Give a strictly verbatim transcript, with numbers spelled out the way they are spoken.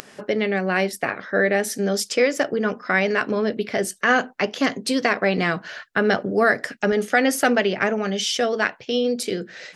in our lives that hurt us, and those tears that we don't cry in that moment because uh, I can't do that right now. I'm at work. I'm in front of somebody I don't want to show that pain to.